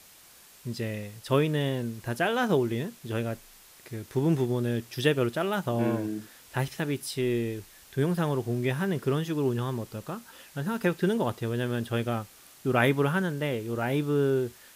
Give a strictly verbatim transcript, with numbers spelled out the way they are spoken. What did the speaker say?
이제 저희는 다 잘라서 올리는, 저희가 그 부분 부분을 주제별로 잘라서 음. 사십사 비치 동영상으로 공개하는 그런 식으로 운영하면 어떨까? 라는 생각 계속 드는 것 같아요. 왜냐면 저희가 요 라이브를 하는데 요 라이브